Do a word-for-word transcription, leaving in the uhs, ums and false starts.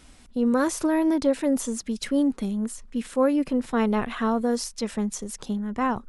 You must learn the differences between things before you can find out how those differences came about.